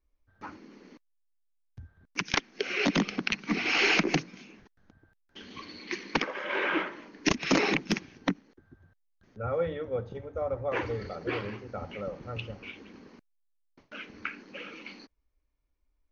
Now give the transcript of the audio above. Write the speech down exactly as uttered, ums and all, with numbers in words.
哪位如果听不到的话，可以把这个文字打出来，我看一下。